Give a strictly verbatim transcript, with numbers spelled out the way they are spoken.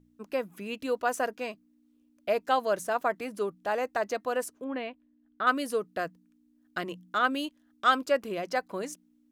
सामकें वीट येवपासारकें! एका वर्साफाटीं जोडटाले ताचेपरस उणें आमी जोडटात, आनी आमी आमच्या ध्येयाच्या खंयच